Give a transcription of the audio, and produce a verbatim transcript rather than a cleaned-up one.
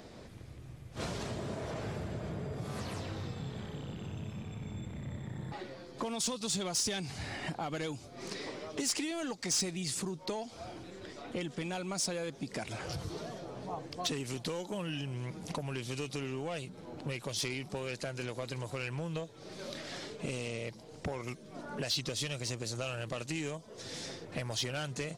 Con nosotros Sebastián Abreu. Descríbeme lo que se disfrutó el penal más allá de picarla. Se disfrutó con, como lo disfrutó todo el Uruguay, conseguir poder estar entre los cuatro mejores del mundo, eh, por las situaciones que se presentaron en el partido, emocionante,